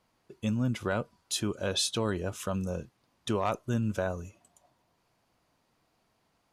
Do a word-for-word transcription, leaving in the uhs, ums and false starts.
The inland route to Astoria from the Tuolumne Valley.